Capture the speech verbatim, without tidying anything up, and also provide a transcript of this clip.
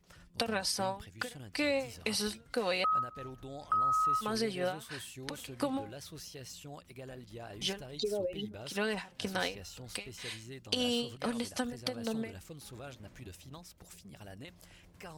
razón, creo que eso es lo que voy a más ayuda, porque como yo no quiero ver, no quiero dejar que nadie toque, y honestamente no me